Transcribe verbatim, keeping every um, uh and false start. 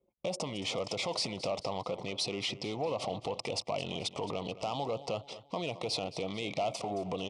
Ezt a műsort a sokszínű tartalmakat népszerűsítő Vodafone Podcast Pioneers programja támogatta, aminek köszönhetően még átfogóbban